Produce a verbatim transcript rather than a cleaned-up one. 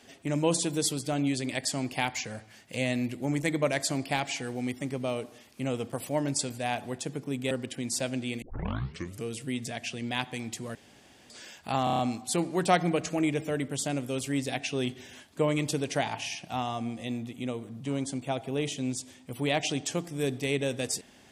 You know, most of this was done using exome capture. And when we think about exome capture, when we think about, you know, the performance of that, we're typically getting between seventy and eighty of those reads actually mapping to our... Um, so we're talking about twenty to thirty percent of those reads actually going into the trash. Um, and, you know, doing some calculations, if we actually took the data that's